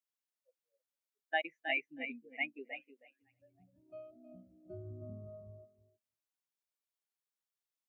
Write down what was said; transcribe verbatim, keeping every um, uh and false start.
Nice, nice, nice. Thank you, thank you, thank you.